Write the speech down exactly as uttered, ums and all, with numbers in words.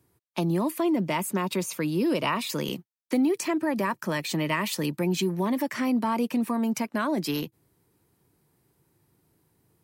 And you'll find the best mattress for you at Ashley. The new Tempur-Adapt collection at Ashley brings you one-of-a-kind body-conforming technology